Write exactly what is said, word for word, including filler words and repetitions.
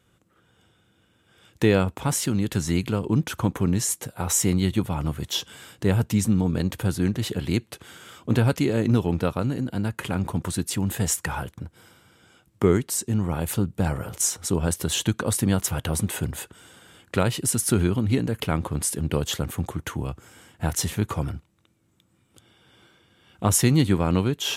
Der passionierte Segler und Komponist Arseni Jovanović, der hat diesen Moment persönlich erlebt und er hat die Erinnerung daran in einer Klangkomposition festgehalten. Birds in Rifle Barrels, so heißt das Stück aus dem Jahr zweitausendfünf. Gleich ist es zu hören hier in der Klangkunst im Deutschlandfunk Kultur. Herzlich willkommen. Arseni Jovanović